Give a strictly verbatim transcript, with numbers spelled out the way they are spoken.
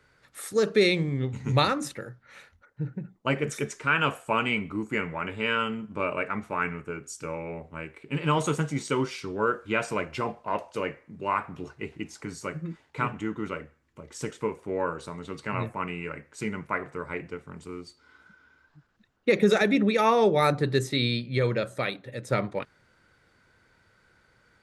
flipping monster. Like it's it's kind of funny and goofy on one hand, but like I'm fine with it still. Like and, and also since he's so short, he has to like jump up to like block blades because like Count Dooku's like like six foot four or something. So it's kind of funny like seeing them fight with their height differences. Yeah, because I mean, we all wanted to see Yoda fight at some point.